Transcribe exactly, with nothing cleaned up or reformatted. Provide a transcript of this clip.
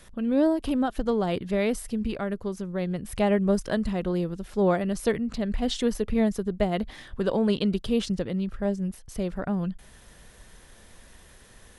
When Marilla came up for the light, various skimpy articles of raiment scattered most untidily over the floor, and a certain tempestuous appearance of the bed, with only indications of any presence save her own.